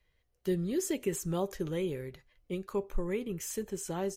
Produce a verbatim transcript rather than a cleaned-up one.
The music is multi-layered, incorporating synthesizers